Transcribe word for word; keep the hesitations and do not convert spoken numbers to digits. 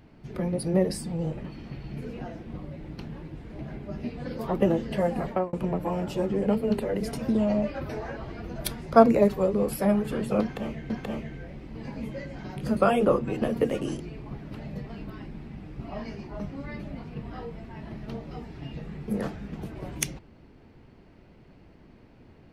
Bring this medicine in. I'm gonna charge my phone, put my phone on charger, and I'm gonna turn this T V on. Probably ask for a little sandwich or something. Okay. Cause I ain't gonna get nothing to eat. Yeah.